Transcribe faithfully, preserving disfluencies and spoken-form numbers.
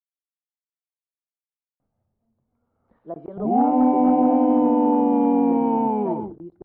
La gent local